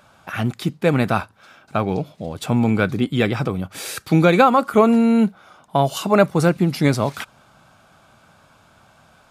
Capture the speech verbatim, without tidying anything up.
않기 때문이다라고 어, 전문가들이 이야기하더군요. 분갈이가 아마 그런 어, 화분의 보살핌 중에서